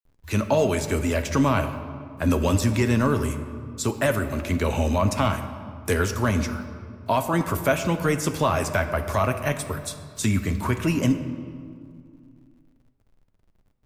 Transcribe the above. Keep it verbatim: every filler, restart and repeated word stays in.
can always go the extra mile, and the ones who get in early so everyone can go home on time. There's Grainger, offering professional-grade supplies backed by product experts so you can quickly and...